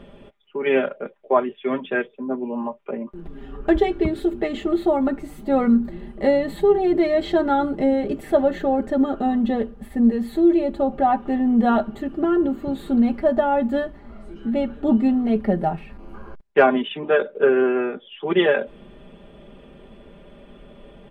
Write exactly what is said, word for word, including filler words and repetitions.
Suriye koalisyon içerisinde bulunmaktayım. Öncelikle Yusuf Bey şunu sormak istiyorum. Ee, Suriye'de yaşanan e, iç savaş ortamı öncesinde Suriye topraklarında Türkmen nüfusu ne kadardı ve bugün ne kadar? Yani şimdi e, Suriye